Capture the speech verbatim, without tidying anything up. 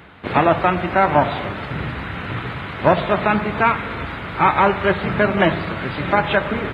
alla santità vostra. Vostra santità ha altresì permesso che si faccia qui